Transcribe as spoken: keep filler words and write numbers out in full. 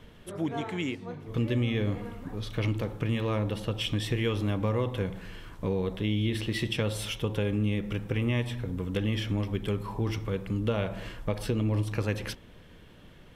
Спутник Ви. Пандемия, скажем так, приняла достаточно серьезные обороты. Вот, и если сейчас что-то не предпринять, как бы в дальнейшем может быть только хуже. Поэтому да, вакцина, можно сказать, эксперимент.